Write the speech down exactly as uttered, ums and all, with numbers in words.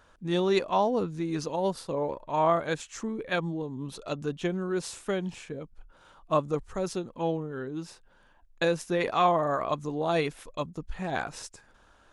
Nearly all of these also are as true emblems of the generous friendship of the present owners as they are of the life of the past.